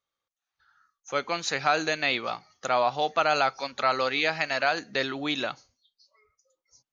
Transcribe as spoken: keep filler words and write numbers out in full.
Fue concejal de Neiva, trabajó para la Contraloría General del Huila.